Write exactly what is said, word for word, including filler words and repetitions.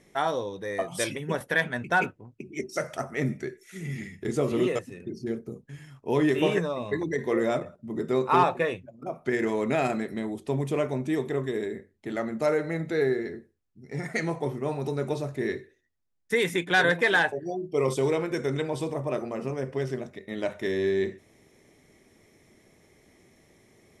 estado de, Ah, del sí, mismo estrés mental, pues. exactamente. Es Sí, absolutamente ese. cierto. Oye, Sí, Jorge, tengo no. que colgar porque tengo, tengo Ah, ok. que hablar, pero nada, me, me gustó mucho hablar contigo. Creo que, que lamentablemente hemos confirmado un montón de cosas que Sí, sí, claro, es tenemos que en las, común, pero seguramente tendremos otras para conversar después en las que, en las que